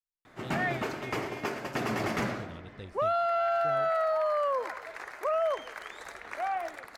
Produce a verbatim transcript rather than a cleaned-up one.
That they think.